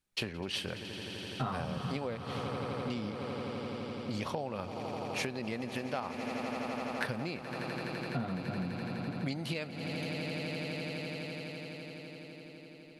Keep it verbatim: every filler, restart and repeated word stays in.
是如此。呃，因为你以后呢，随着年龄增大，肯定，嗯嗯，明天